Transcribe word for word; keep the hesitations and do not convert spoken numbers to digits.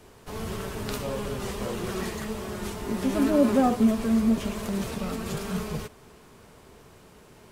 Это было, да, но это не значит, что не правда.